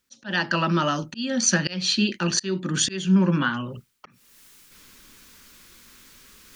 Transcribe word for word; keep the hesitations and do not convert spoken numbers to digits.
Esperar que la malaltia segueixi el seu procés normal.